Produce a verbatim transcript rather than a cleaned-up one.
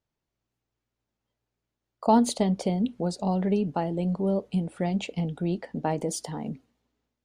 Constantin was already bilingual in French and Greek by this time.